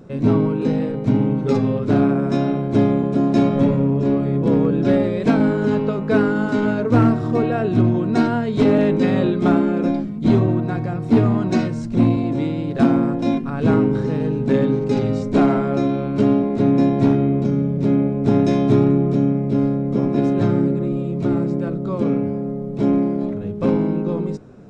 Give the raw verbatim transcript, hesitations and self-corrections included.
No le pudo dar. Hoy volverá a tocar bajo la luna y en el mar, y una canción escribirá al ángel del cristal. Con mis lágrimas de alcohol repongo mis